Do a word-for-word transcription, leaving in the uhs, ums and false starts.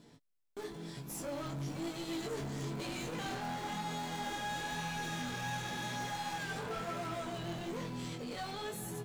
Talking